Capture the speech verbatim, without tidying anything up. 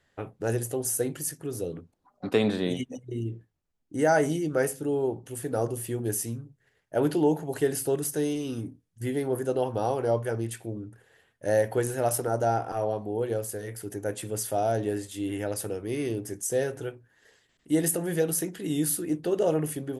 tá? Mas eles estão sempre se cruzando. Entendi. E, e aí, mais pro, pro final do filme, assim, é muito louco porque eles todos têm, vivem uma vida normal, né? Obviamente com é, coisas relacionadas a- ao amor e ao sexo, tentativas falhas de relacionamentos, etcétera. E eles estão vivendo sempre isso, e toda hora no filme